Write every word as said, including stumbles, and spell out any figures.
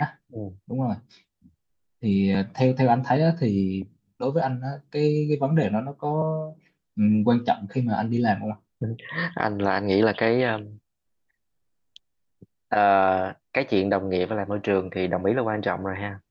À, ừ, đúng rồi. Thì à, theo theo anh thấy á, thì đối với anh á, cái cái vấn đề đó nó có ừm, quan trọng khi mà anh đi làm không ạ? Anh là anh nghĩ là cái um, ờ, cái chuyện đồng nghiệp với lại môi trường thì đồng ý là quan trọng rồi ha.